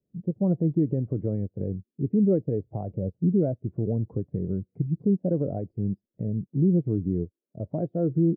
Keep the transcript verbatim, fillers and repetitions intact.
Just want to thank you again for joining us today. If you enjoyed today's podcast, we do ask you for one quick favor. Could you please head over to iTunes and leave us a review? A five-star review